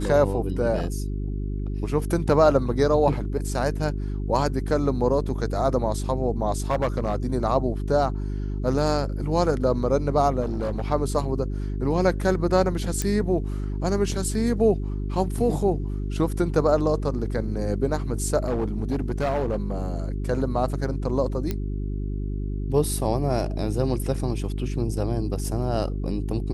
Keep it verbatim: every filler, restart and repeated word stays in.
خافوا بتاع. وشفت انت بقى لما جه يروح البيت ساعتها وقعد يكلم مراته، كانت قاعده مع اصحابه مع اصحابها كانوا قاعدين يلعبوا وبتاع. قال لها الولد لما رن بقى على المحامي صاحبه ده، الولد الكلب ده انا مش هسيبه، انا مش هسيبه هنفخه. شفت انت بقى اللقطه اللي كان بين احمد السقا والمدير بتاعه لما اتكلم معاه؟ فاكر انت اللقطه دي؟ بص، هو انا أنا زي ما قلت لك انا ما شفتوش من زمان، بس انا انت ممكن